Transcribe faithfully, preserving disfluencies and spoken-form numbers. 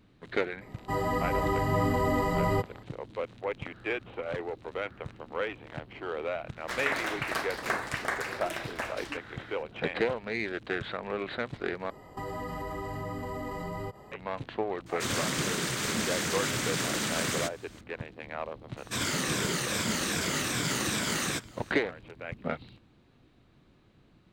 Could it? I don't think so. I don't think so. But what you did say will prevent them from raising. I'm sure of that. Now maybe we could get some taxes. I think there's still a chance. They tell me that there's some little sympathy among among forward, but Jack Gordon did last night, but I didn't get anything out of him. Okay. All right, so thank you. Bye.